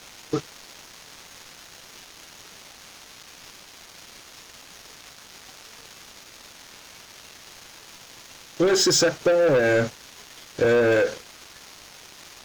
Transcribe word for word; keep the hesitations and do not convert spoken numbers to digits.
Ouais, c'est certain. Euh, euh,